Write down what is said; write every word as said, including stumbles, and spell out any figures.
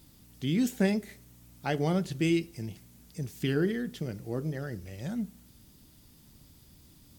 Do you think I wanted to be in, inferior to an ordinary man?